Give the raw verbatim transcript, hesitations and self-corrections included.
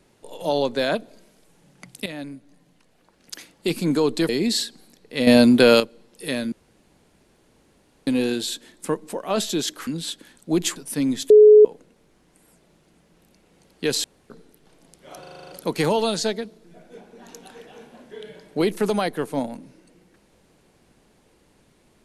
all of that, and it can go different ways. And uh, and it is for for us as Christians, which things to go. Yes, sir. Okay, hold on a second. Wait for the microphone.